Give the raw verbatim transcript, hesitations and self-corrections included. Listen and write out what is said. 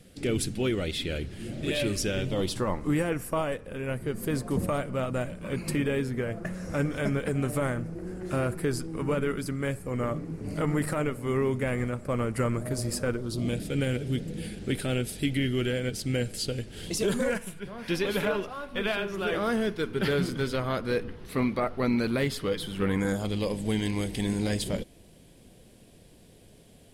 girl to boy ratio, which yeah. is uh, very strong. We had a fight, like a physical fight about that uh, two days ago, and in the, in the van, because uh, whether it was a myth or not, and we kind of we were all ganging up on our drummer because he said it was a myth, and then we we kind of he googled it and it's a myth. So is it a myth? Does it feel? It has like I heard that, but there's there's a heart that from back when the Lace Works was running, they had a lot of women working in the lace factory.